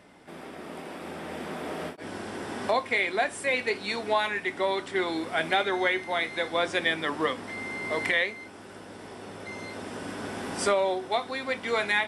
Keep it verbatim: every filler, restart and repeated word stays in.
Okay, let's say that you wanted to go to another waypoint that wasn't in the route, okay? So what we would do in that